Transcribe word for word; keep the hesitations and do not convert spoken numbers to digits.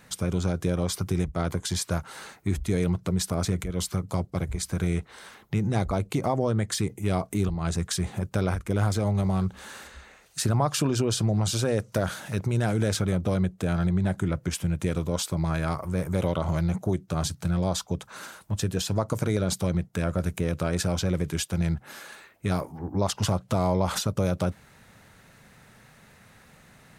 edunsajatiedoista, tilinpäätöksistä, yhtiön ilmoittamista asiakirjoista, kaupparekisteriin, niin nämä kaikki avoimeksi ja ilmaiseksi. Että tällä hetkellähän se ongelma on siinä maksullisuudessa muun muassa se, että, että minä Yleisradion toimittajana, niin minä kyllä pystyn ne tiedot ostamaan ja verorahoin ne kuittaan sitten ne laskut. Mutta sitten jos se vaikka freelance-toimittaja, joka tekee jotain isoa selvitystä, niin ja lasku saattaa olla satoja tai